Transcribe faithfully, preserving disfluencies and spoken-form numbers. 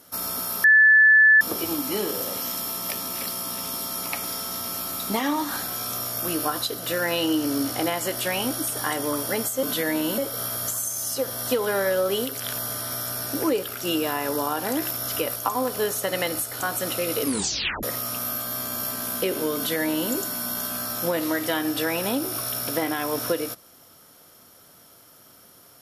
Looking good. Now we watch it drain, and as it drains, I will rinse it, drain it circularly with D I water to get all of those sediments concentrated in the water. It will drain. When we're done draining, then I will put it